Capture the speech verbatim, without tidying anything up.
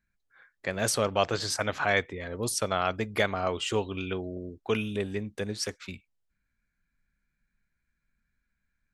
كان اسوأ اربعتاشر سنة في حياتي. يعني بص، انا عديت جامعة وشغل وكل اللي انت نفسك فيه.